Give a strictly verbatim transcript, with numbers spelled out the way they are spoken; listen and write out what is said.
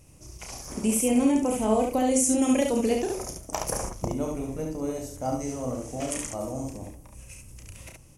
diciéndome por favor cuál es su nombre completo. Mi nombre completo es Cándido Alarcón Alonso.